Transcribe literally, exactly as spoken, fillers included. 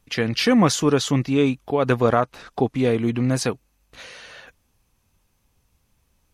În ce măsură sunt ei cu adevărat copii ai lui Dumnezeu?